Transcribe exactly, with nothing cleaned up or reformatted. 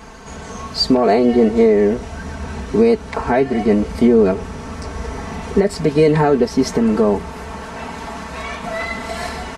Small engine here with hydrogen fuel. Let's begin how the system goes.